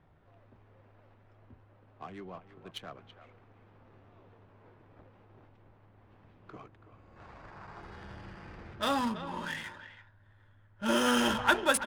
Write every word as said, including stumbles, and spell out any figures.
Are you up for the challenge? Good. Oh boy. Uh, I'm